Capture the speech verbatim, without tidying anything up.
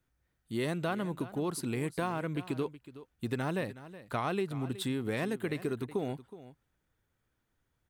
ஏன் தான் நமக்கு கோர்ஸ் லேட்டா ஆரம்பிக்குதோ, இதனால காலேஜ் முடிச்சு வேலை கிடைக்கிறதுக்கும்